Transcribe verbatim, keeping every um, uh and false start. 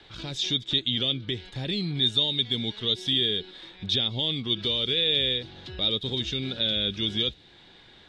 مشخص شد که ایران بهترین نظام دموکراسی جهان رو داره و البته خب ایشون جزئیات